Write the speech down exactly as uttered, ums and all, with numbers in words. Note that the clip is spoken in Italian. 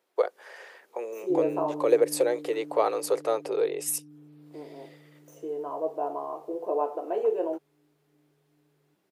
con, Sì, con, con le esatto. persone anche di qua, non soltanto turisti. Mm, mm. Sì, no, vabbè, ma comunque guarda, meglio che non